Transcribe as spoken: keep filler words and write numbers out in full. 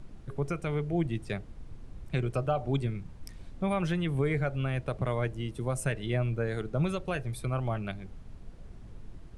Вот это вы будете. Я говорю, тогда будем. Ну вам же невыгодно это проводить, у вас аренда. Я говорю, да мы заплатим, все нормально.